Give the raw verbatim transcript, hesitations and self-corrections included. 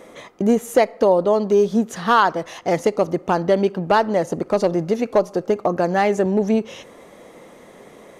this sector don't they hit hard and sake of the pandemic badness because of the difficulty to take organize a movie